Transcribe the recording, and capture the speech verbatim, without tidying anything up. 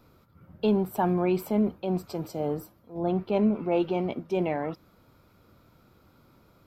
In some recent instances, Lincoln-Reagan dinners